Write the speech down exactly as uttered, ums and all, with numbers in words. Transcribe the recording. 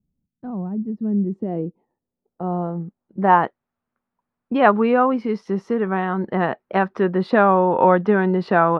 Oh, I just wanted to say um, that, yeah, we always used to sit around uh, after the show or during the show